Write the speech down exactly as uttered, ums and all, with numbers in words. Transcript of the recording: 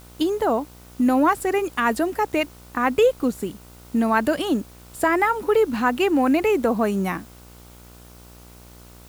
ᱤᱧ ᱫᱚ ᱱᱚᱶᱟ ᱥᱮᱹᱨᱮᱹᱧ ᱟᱸᱡᱚᱢ ᱠᱟᱛᱮᱫ ᱟᱹᱰᱤ ᱠᱩᱥᱤ ᱾ ᱱᱚᱶᱟ ᱫᱚ ᱤᱧ ᱥᱟᱱᱟᱢ ᱜᱷᱩᱲᱤ ᱵᱷᱟᱜᱮ ᱢᱚᱱᱮ ᱨᱮᱭ ᱫᱚᱦᱚᱭᱤᱧᱟ ᱾